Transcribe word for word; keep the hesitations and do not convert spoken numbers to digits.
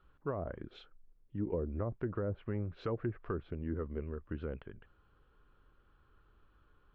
Rise. You are not the grasping, selfish person you have been represented.